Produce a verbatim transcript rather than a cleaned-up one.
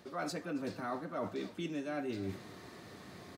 Các bạn sẽ cần phải tháo cái bảo vệ pin này ra để